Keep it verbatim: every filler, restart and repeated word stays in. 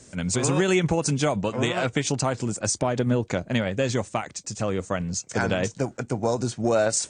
So it's a really important job, but the official title is a spider milker. Anyway, there's your fact to tell your friends for and the day. The, the world is worse